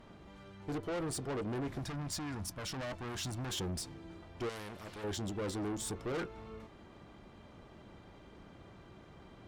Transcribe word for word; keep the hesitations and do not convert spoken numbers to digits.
He deployed in support of many contingencies and special operations missions during Operations Resolute Support,